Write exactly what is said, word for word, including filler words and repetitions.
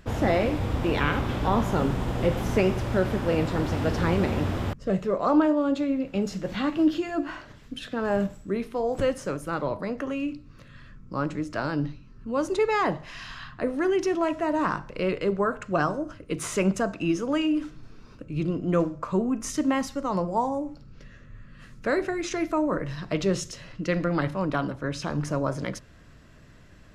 Say, the app, awesome. It synced perfectly in terms of the timing. So I threw all my laundry into the packing cube. I'm just gonna refold it so it's not all wrinkly. Laundry's done. It wasn't too bad. I really did like that app. It, it worked well. It synced up easily. You didn't no codes to mess with on the wall. Very, very straightforward. I just didn't bring my phone down the first time because I wasn't expecting.